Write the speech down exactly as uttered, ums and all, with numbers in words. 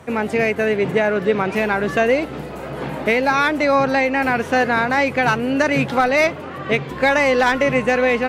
మంచిగా అవుతుంది విద్యాభివృద్ధి మంచిగా నడుస్తుంది ఎలాంటి ఓవర్లైనా నడుస్తుంది నాన్న ఇక్కడ అందరు ఈక్వలే ఎక్కడ ఎలాంటి రిజర్వేషన్